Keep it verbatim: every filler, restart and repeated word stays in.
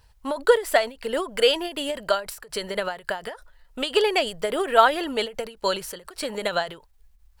ముగ్గురు సైనికులు గ్రెనేడియర్ గార్డ్స్కు చెందినవారు కాగా, మిగిలిన ఇద్దరు రాయల్ మిలిటరీ పోలీసులకు చెందినవారు.